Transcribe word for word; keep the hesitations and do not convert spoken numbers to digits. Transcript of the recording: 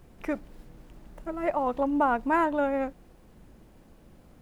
คือถ้าไล่ออกลำบากมากเลยอะ